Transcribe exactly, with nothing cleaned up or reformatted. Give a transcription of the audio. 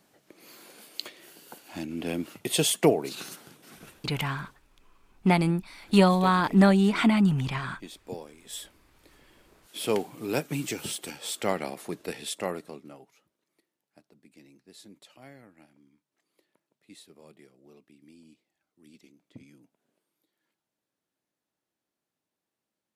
And um, it's a story. 이르라 나는 여호와 너희 하나님이라. His boys. So let me just uh, start off with the historical note at the beginning. This entire um, piece of audio will be me reading to you